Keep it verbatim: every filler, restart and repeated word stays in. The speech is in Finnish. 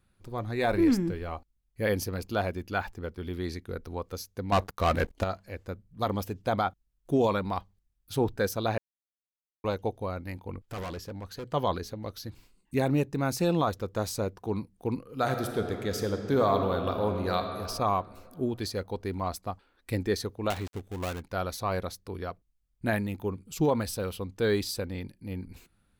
vanha järjestö mm. ja, ja ensimmäiset lähetit lähtivät yli viisikymmentä vuotta sitten matkaan, että, että varmasti tämä kuolema suhteessa lähetit tulee koko ajan niin kuin tavallisemmaksi ja tavallisemmaksi. Jään miettimään sellaista tässä, että kun, kun lähetystyöntekijä siellä työalueella on ja, ja saa uutisia kotimaasta, kenties joku lähisukulainen täällä sairastuu ja näin niin kuin Suomessa, jos on töissä, niin, niin